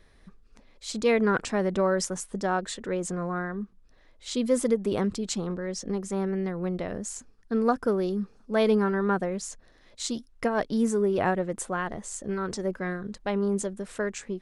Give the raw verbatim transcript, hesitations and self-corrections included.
She dared not try the doors lest the dog should raise an alarm. She visited the empty chambers and examined their windows, and luckily, lighting on her mother's, she got easily out of its lattice and onto the ground by means of the fir tree